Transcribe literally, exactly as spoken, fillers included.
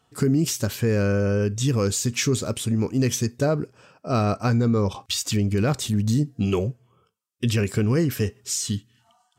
comics t'a fait euh, dire cette chose absolument inacceptable à, à Namor. Puis Steven Gellert, il lui dit non. Et Jerry Conway, il fait si.